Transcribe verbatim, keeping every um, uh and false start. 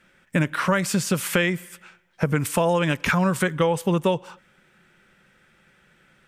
in a crisis of faith have been following a counterfeit gospel, that they'll